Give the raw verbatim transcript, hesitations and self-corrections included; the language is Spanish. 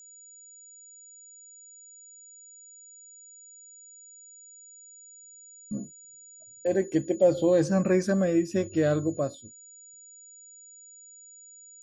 Eric, ¿qué te pasó? Esa risa me dice que algo pasó.